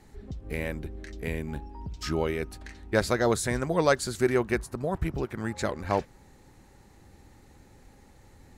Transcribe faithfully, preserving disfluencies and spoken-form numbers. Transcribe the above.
and enjoy it. Yes, like I was saying, the more likes this video gets, the more people it can reach out and help